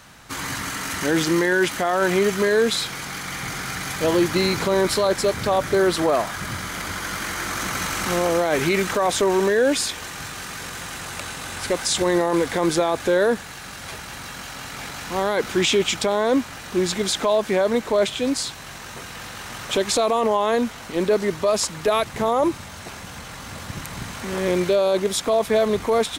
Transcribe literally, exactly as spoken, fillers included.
There's the mirrors, power and heated mirrors. L E D clearance lights up top there as well. Alright, heated crossover mirrors. It's got the swing arm that comes out there. Alright, appreciate your time. Please give us a call if you have any questions. Check us out online, N W bus dot com. And uh, give us a call if you have any questions.